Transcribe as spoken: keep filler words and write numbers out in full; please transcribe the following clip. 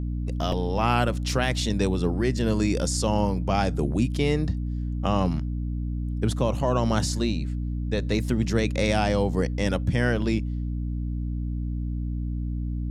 a lot of traction. There was originally a song by The Weeknd. Um, it was called Heart on My Sleeve that they threw Drake A I over, and apparently